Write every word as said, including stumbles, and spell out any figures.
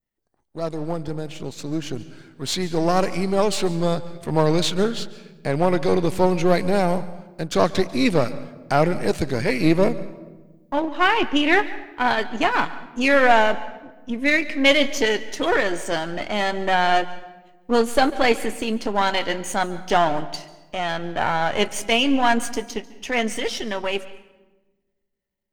rather one-dimensional solution. Received a lot of emails from, uh, from our listeners and want to go to the phones right now and talk to Eva out in Ithaca. Hey, Eva. Oh, hi, Peter. Uh, yeah, you're, uh, you're very committed to tourism, and uh, well, some places seem to want it and some don't. And uh, if Spain wants to, to transition away